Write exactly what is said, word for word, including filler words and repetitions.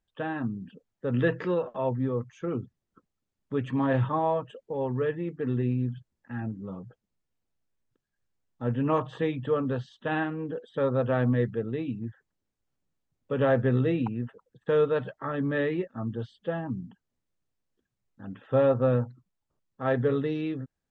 understand the little of your truth, which my heart already believes and loves. I do not seek to understand so that I may believe, but I believe so that I may understand. And further, I believe